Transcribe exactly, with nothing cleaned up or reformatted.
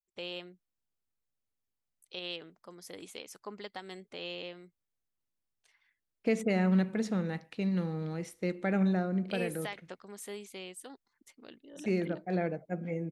de, eh, ¿cómo se dice eso? Completamente Que sea una persona que no esté para un lado ni para el otro. exacto, ¿cómo se dice eso? Se me olvidó la Sí, esa palabra. palabra también